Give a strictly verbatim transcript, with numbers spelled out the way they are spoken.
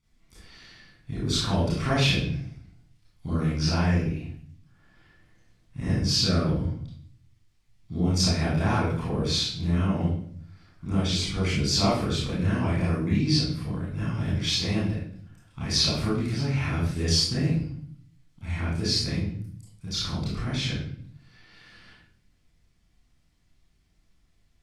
It was called depression or anxiety. And so once I had that, of course, now I'm not just a person that suffers, but now I got a reason for it. Now I understand it. I suffer because I have this thing. I have this thing that's called depression.